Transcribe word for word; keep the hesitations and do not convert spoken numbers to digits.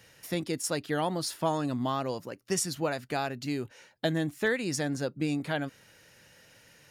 I think it's like you're almost following a model of like, this is what I've got to do. And then thirties ends up being kind of